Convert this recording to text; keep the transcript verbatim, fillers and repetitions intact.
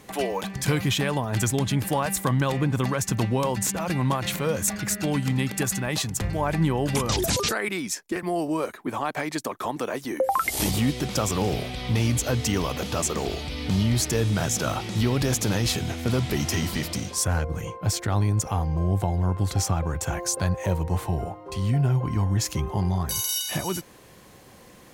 Ford. Turkish Airlines is launching flights from Melbourne to the rest of the world starting on March first. Explore unique destinations, widen your world. Tradies, get more work with hipages dot com dot a u. The youth that does it all needs a dealer that does it all. Newstead Mazda, your destination for the B T fifty. Sadly, Australians are more vulnerable to cyber attacks than ever before. Do you know what you're risking online? How is it?